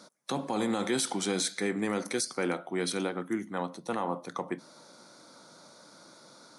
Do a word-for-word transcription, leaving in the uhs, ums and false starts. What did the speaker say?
Tapa linna keskuses käib nimelt keskväljaku ja sellega külgnevate tänavate kapitaliseerimine.